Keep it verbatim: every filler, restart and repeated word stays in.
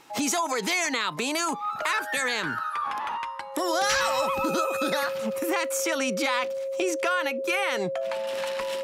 He's over there now, Binu. After him. Whoa! That's silly Jack. He's gone again.